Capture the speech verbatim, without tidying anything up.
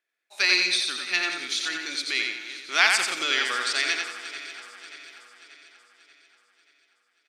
Things through him who strengthens me. That's a familiar verse, ain't it?